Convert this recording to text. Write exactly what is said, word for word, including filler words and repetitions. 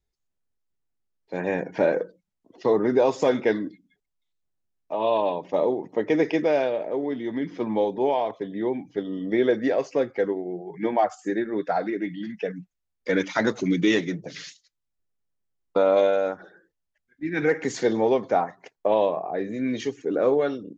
ف ف فاوريدي اصلا كان. اه فأو... فكده كده اول يومين في الموضوع، في اليوم في الليله دي اصلا كانوا نوم على السرير وتعليق رجلين، كان كانت حاجه كوميديه جدا. ف خلينا نركز في الموضوع بتاعك. اه عايزين نشوف الاول